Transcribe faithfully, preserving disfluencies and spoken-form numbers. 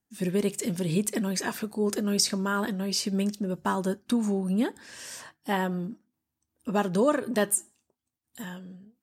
verwerkt en verhit en nog eens afgekoeld en nog eens gemalen en nog eens gemengd met bepaalde toevoegingen. Um, waardoor dat um,